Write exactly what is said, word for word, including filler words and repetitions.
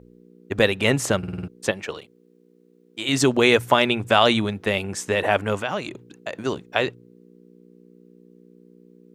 to bet against something, essentially, is a way of finding value in things that have no value. I, I